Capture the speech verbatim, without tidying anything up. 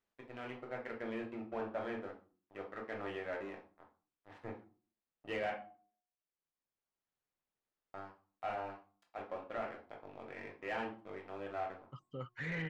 piscina olímpica creo que mide cincuenta metros. Yo creo que no llegaría a llegar a, a, al contrario, está como de, de ancho y no de largo.